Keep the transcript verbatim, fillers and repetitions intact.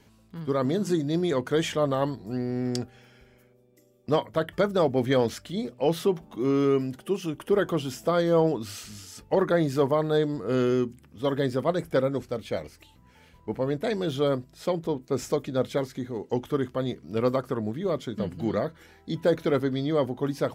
hmm. która między innymi określa nam mm, no, tak pewne obowiązki osób, y, którzy, które korzystają z, organizowanym, y, zorganizowanych terenów narciarskich. Bo pamiętajmy, że są to te stoki narciarskie, o, o których pani redaktor mówiła, czyli tam w górach, i te, które wymieniła w okolicach